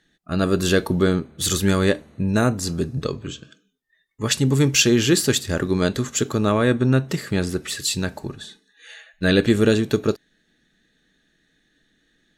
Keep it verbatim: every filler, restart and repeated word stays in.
a nawet rzekłbym, zrozumiała je nadzbyt dobrze. Właśnie bowiem przejrzystość tych argumentów przekonała je, by natychmiast zapisać się na kurs. Najlepiej wyraził to